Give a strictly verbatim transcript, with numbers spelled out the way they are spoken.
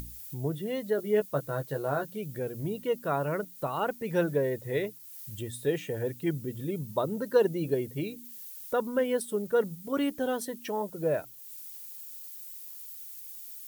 मुझे जब यह पता चला कि गर्मी के कारण तार पिघल गए थे जिससे शहर की बिजली बंद कर दी गई थी, तब मैं यह सुनकर बुरी तरह से चौंक गया।